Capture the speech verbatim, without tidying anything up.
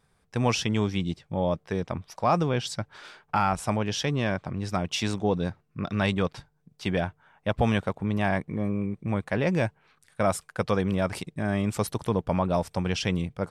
ты можешь и не увидеть. Вот, ты там вкладываешься, а само решение, там, не знаю, через годы найдет тебя. Я помню, как у меня мой коллега, как раз, который мне инфраструктуру помогал в том решении, про